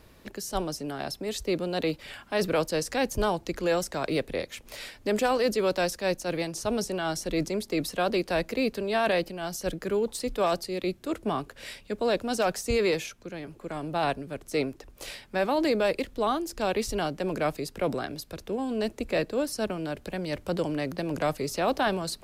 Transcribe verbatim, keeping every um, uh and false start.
kas samazinājās mirstību, un arī aizbraucēju skaits nav tik liels kā iepriekš. Diemžēl iedzīvotāju skaits arvien samazinās, arī dzimstības rādītāji krīt un jārēķinās ar grūtu situāciju arī turpmāk, jo paliek mazāk sieviešu, kuriem, kurām bērni var dzimt. Vai valdībai ir plāns, kā risināt demogrāfijas problēmas? Par to un ne tikai to sarunu ar premjeru padomnieku demogrāfijas jautājumos